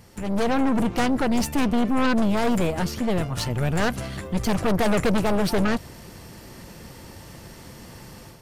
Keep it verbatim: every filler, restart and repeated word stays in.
Aprendieron lubricant con este vivo a mi aire, así debemos ser, ¿verdad? No echar cuenta de lo que digan los demás.